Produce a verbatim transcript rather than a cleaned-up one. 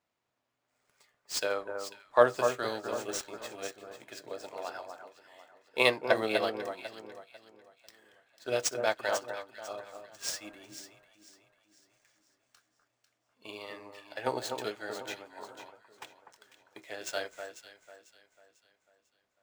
So part of this room was listening to it because it wasn't allowed. And I really liked it. So that's the background of the C D. And I don't listen to it very much anymore because I've